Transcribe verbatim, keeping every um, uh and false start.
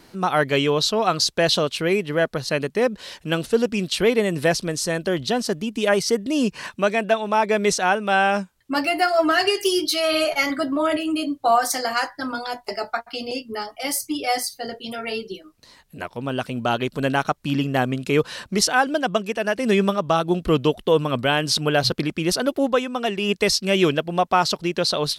Maargayoso ang Special Trade Representative ng Philippine Trade and Investment Center dyan sa D T I Sydney. Magandang umaga, Miss Alma. Magandang umaga, T J, and good morning din po sa lahat ng mga tagapakinig ng S B S Filipino Radio. Naku, malaking bagay po na nakapiling namin kayo. Miss Alma, nabanggitan natin no, yung mga bagong produkto o mga brands mula sa Pilipinas. Ano po ba yung mga latest ngayon na pumapasok dito sa Australia?